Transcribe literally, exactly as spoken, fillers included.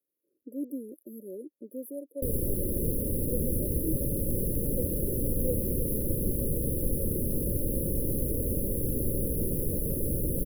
गुदि आरो गेजेर